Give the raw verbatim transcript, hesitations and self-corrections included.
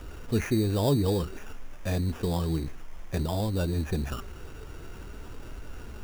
for she is all yours, and so are we, and all that is in her.